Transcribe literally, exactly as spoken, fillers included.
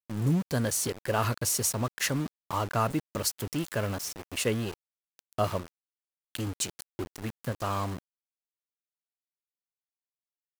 नूतनस्य ग्राहकस्य समक्षम् आगामिप्रस्तुतीकरणस्य विषये अहं किञ्चित् उद्विग्नताम्।